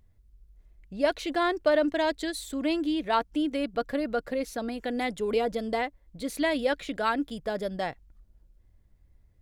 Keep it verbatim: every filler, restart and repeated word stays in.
यक्षगान परंपरा च, सुरें गी रातीं दे बक्खरे बक्खरे समें कन्नै जोड़ेआ जंदा ऐ जिसलै यक्षगान कीता जंदा ऐ।